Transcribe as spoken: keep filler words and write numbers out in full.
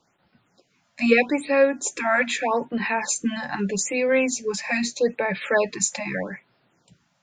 The episode starred Charlton Heston and the series was hosted by Fred Astaire.